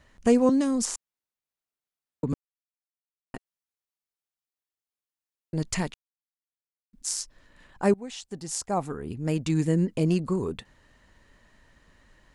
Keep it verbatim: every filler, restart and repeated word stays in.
They will now attachments. I wish the discovery may do them any good.